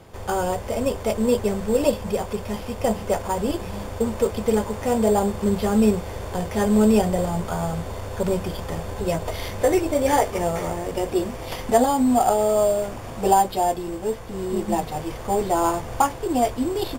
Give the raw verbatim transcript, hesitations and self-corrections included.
uh, teknik-teknik yang boleh diaplikasikan setiap hari untuk kita lakukan dalam menjamin uh, keharmonian dalam uh, komuniti kita. Ya. Kalau kita lihat uh, Datin, dalam uh, belajar di universiti, hmm. belajar di sekolah, pastinya imej